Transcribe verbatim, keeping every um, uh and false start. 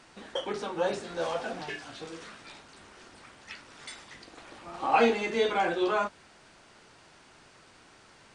Put some rice in the water. Hi, Nete Pranadura.